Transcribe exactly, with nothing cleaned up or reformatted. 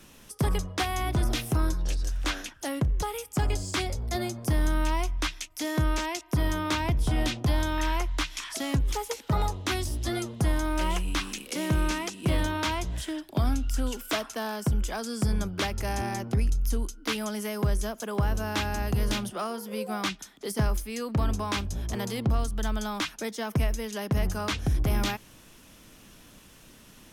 Took it bad just for fun. Everybody talking shit and they doing right, doing right, doing right, you doing right. Saying plastic on my wrist and they doing right, doing right, doing right, you. One, two, fat thighs, some trousers and a black eye. Three, two, three, only say what's up for the Wi-Fi. Guess I'm supposed to be grown. This how I feel, bone to bone. And I did post, but I'm alone. Rich off catfish like Petco. Damn right.